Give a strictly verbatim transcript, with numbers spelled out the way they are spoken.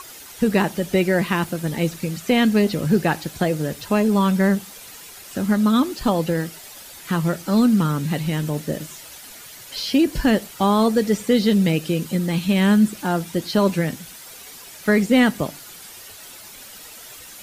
who got the bigger half of an ice cream sandwich or who got to play with a toy longer. So her mom told her how her own mom had handled this. She put all the decision-making in the hands of the children. For example,